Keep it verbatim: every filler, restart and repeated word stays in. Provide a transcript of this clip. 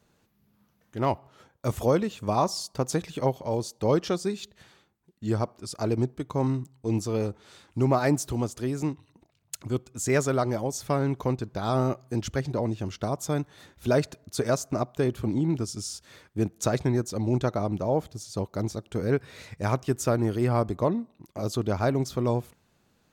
Genau. Erfreulich war es tatsächlich auch aus deutscher Sicht. Ihr habt es alle mitbekommen. Unsere Nummer eins, Thomas Dresen, wird sehr, sehr lange ausfallen, konnte da entsprechend auch nicht am Start sein. Vielleicht zuerst ein Update von ihm. Das ist, wir zeichnen jetzt am Montagabend auf. Das ist auch ganz aktuell. Er hat jetzt seine Reha begonnen. Also der Heilungsverlauf